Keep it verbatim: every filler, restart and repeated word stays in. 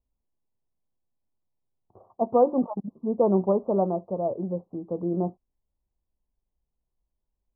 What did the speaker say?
E poi dunque il vestito non puoi solo mettere il vestito, devi mettere...